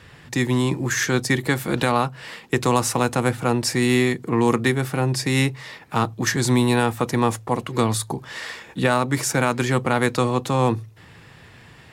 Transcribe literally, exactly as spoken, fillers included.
Ty v ní už církev dala. Je to La Saleta ve Francii, Lourdes ve Francii a už zmíněná Fatima v Portugalsku. Já bych se rád držel právě tohoto